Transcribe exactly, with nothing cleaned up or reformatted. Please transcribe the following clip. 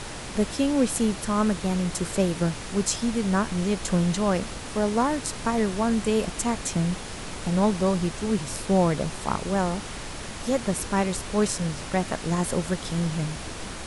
The king received Tom again into favor, which he did not live to enjoy, for a large spider one day attacked him, and although he drew his sword and fought well, yet the spider's poisonous breath at last overcame him.